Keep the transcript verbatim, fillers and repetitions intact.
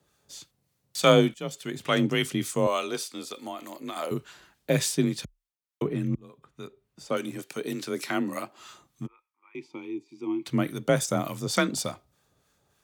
So just to explain briefly for our listeners that might not know, S-Cinetone in look that Sony have put into the camera that they say is designed to make the best out of the sensor.